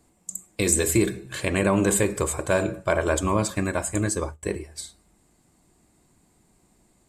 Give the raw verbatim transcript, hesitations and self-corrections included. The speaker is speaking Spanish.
Es decir, genera un defecto fatal para las nuevas generaciones de bacterias.